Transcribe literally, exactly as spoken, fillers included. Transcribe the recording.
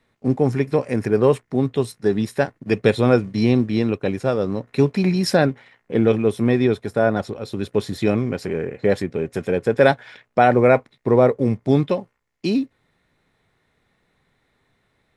un conflicto entre dos puntos de vista de personas bien, bien localizadas, ¿no? Que utilizan eh, los, los medios que estaban a su, a su disposición, ese ejército, etcétera, etcétera, para lograr probar un punto y